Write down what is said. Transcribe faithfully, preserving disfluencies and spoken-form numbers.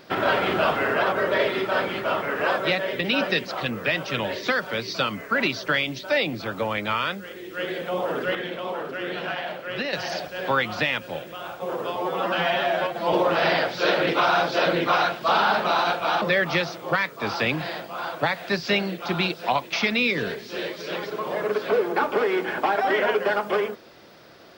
Buggy bumper, rubber baby, buggy bumper, rubber Yet baby, beneath its conventional surface, some pretty strange things are going on. Three and four, three and four, three and a half, three this, and a half, for example. Four, four and a half, four and a half, seventy-five, seventy-five, five, five, five. They're just practicing, practicing to be auctioneers. Now, please, I don't need any kind of please.